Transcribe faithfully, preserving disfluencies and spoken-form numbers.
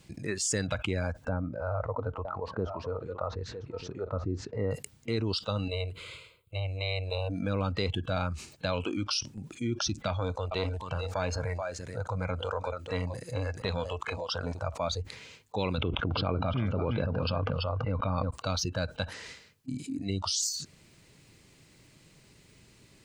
sen takia, että rokotetutkimuskeskus, jota siis, jota siis edustan, niin Niin, niin me ollaan tehty tämä, tämä on ollut yksi, yksi taho, joka on tehnyt tämän Pfizerin, Pfizerin komerantorokotteen tehotutkimuksen, eli tämä faasi kolme tutkimuksen alle kaksikymmentävuotiaiden osalta, osalta, joka on taas sitä, että niin kuin